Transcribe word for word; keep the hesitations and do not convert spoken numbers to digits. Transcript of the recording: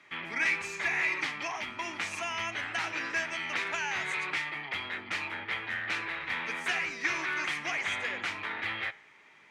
But each day the world moves on and now we live in the past. But say youth is wasted.